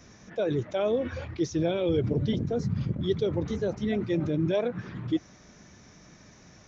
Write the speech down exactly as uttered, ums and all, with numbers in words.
del Estado, que se le da a los deportistas, y estos deportistas tienen que entender que